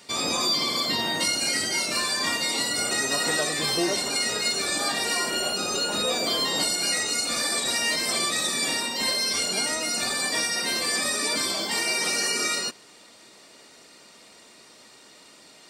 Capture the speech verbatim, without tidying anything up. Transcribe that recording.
Laki-laki din po.